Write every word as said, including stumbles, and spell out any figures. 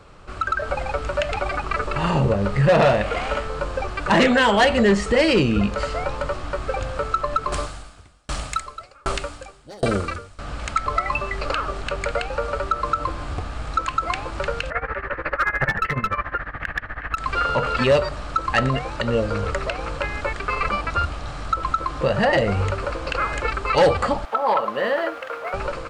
Oh my god. I am not liking this stage. Whoa. Oh, yep. I, I know. But hey. Oh, come on, man.